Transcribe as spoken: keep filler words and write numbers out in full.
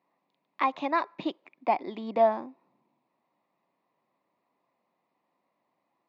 I cannot pick that leader.